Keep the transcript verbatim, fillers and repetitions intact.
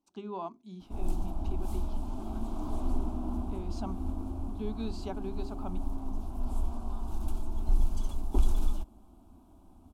skrive om i øh, mit P H D, øh, som lykkedes, jeg lykkedes at komme i